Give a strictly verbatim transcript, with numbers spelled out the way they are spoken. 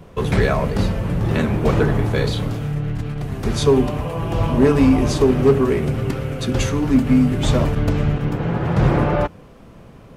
those realities and what they're going to be faced with. It's so, really, it's so liberating to truly be yourself.